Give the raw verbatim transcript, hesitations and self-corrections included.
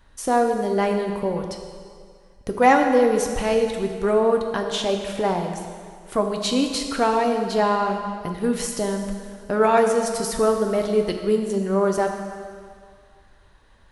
So in the lane and court. The ground there is paved with broad, unshaped flags, from which each cry and jar and hoof stamp arises to swell the medley that rings and roars up